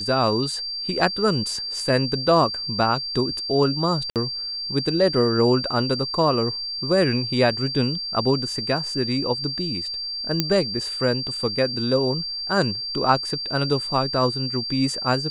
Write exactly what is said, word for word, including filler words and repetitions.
house, he at once sent the dog back to its old master with a letter rolled under the collar, wherein he had written about the sagacity of the beast, and begged his friend to forget the loan and to accept another five thousand rupees as a